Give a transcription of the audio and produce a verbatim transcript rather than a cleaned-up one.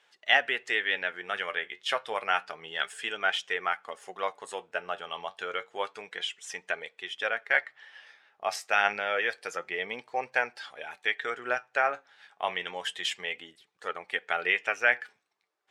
é bé té vé nevű nagyon régi csatornát, ami ilyen filmes témákkal foglalkozott, de nagyon amatőrök voltunk, és szinte még kisgyerekek. Aztán jött ez a gaming content a játékőrülettel, amin most is még így tulajdonképpen létezek.